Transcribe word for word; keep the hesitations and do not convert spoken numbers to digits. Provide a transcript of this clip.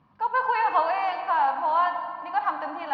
ก็ไปคุยกับเขาเองค่ะเพราะว่านี่ก็ทำเต็มที่แล้ว